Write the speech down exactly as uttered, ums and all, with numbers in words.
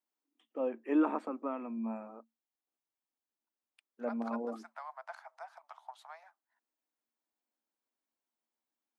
طيب إيه اللي حصل بقى لما لما خد خد هو نفس الدوامة، دخل دخل بالخمسمية